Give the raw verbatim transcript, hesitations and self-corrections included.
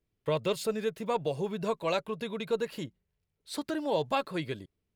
ପ୍ରଦର୍ଶନୀରେ ଥିବା ବହୁବିଧ କଳାକୃତିଗୁଡ଼ିକ ଦେଖି ସତରେ ମୁଁ ଅବାକ୍ ହୋଇଗଲି।